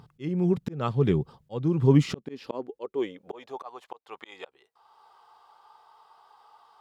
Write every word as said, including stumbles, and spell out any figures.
এই মুহূর্তে না হলেও অদূর ভবিষ্যতে সব অটোই বৈধ কাগজপত্র পেয়ে যাবে।